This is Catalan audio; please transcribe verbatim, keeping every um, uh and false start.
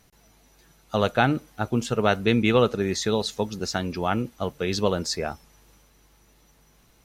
Alacant ha conservat ben viva la tradició dels focs de Sant Joan al País Valencià.